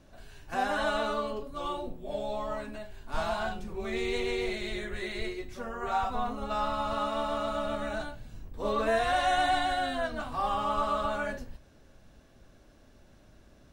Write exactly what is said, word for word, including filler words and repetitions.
Help the worn and weary traveler, pull in hard